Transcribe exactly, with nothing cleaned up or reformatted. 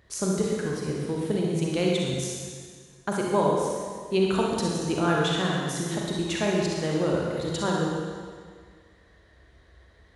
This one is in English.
some difficulty in fulfilling his engagements. As it was, the incompetence of the Irish hands who had to be trained to their work at a time when